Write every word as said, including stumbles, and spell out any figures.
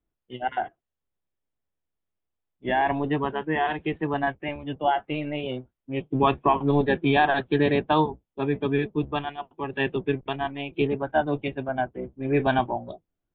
यार यार मुझे बता दो यार कैसे बनाते हैं, मुझे तो आते ही नहीं है। मेरे को बहुत प्रॉब्लम हो जाती है यार, अकेले रहता हूँ, कभी कभी खुद बनाना पड़ता है, तो फिर बनाने के लिए बता दो कैसे बनाते हैं, मैं भी बना पाऊंगा।